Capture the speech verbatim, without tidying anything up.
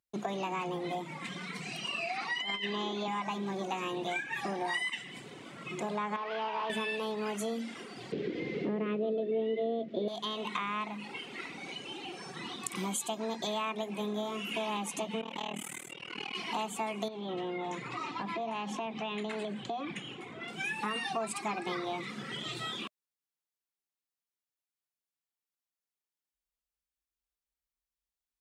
कोई लगा लेंगे। तो हमने ये वाला इमोजी लगाएंगे फूल वाला, तो लगा लिया गाइस हमने इमोजी। और आगे लिख देंगे ए एंड आर, हैशटैग में ए आर लिख देंगे, फिर हैशटैग में एस एस और डी लिख देंगे और फिर हैशटैग ट्रेंडिंग लिख के हम पोस्ट कर देंगे।